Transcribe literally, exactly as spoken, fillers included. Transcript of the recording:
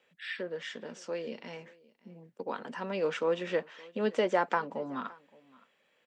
是的，是的，所以哎，嗯，不管了，他们有时候就是因为在家办公嘛，